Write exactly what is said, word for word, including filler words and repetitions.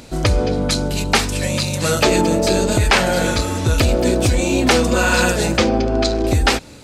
Keep the dream alive. Give it to the